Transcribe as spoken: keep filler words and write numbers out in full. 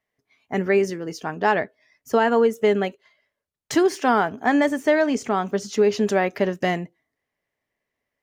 and raised a really strong daughter. So I've always been like too strong, unnecessarily strong for situations where I could have been